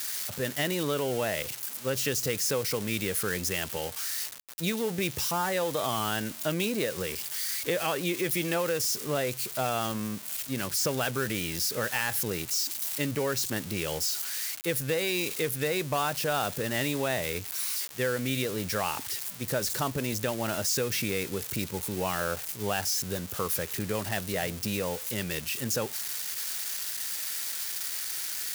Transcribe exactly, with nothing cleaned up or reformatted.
up in any little way, let's just take social media, for example, you will be piled on immediately. It, uh, you, if you notice, like, um, you know, celebrities or athletes, endorsement deals, if they if they botch up in any way, they're immediately dropped because companies don't want to associate with people who are less than perfect, who don't have the ideal image. And so